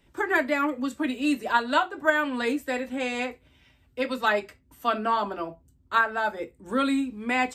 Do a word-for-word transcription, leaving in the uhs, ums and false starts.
Putting her down was pretty easy. I love the brown lace that it had. It was like phenomenal. I love it. Really matched